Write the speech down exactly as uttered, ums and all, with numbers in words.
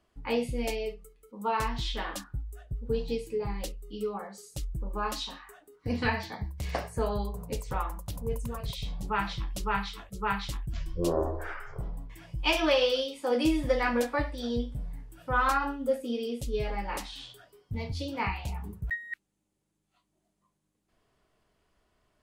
I said Vasha, which is like yours, Vasha. Vasha. So it's wrong. Let's watch Vasha, Vasha, Vasha. Anyway, so this is the number fourteen from the series Yeralash. Начинаем.